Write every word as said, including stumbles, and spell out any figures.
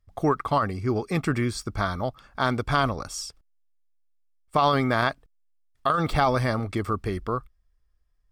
Court Carney, who will introduce the panel and the panelists. Following that, Erin Callahan will give her paper.